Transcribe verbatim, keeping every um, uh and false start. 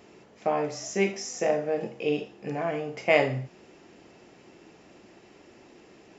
five, six, seven, eight, nine, ten.